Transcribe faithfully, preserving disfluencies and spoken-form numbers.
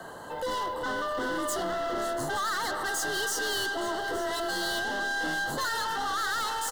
快回家，欢欢喜喜过个年，欢欢